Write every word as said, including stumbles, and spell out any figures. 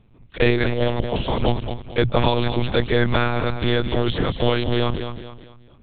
Eilen sanoi, että hallitus tekee määrätietoisia toimia,